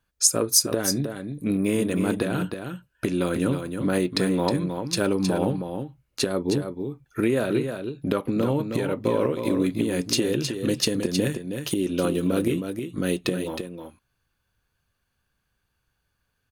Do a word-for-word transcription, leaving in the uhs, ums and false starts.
South Sudan ng'ene mada pi lonyo ma ite ngom calo mo, jabu, rial dok no piero aboro i wi mia achiel me centene ki lonyo magi ma ite ngom.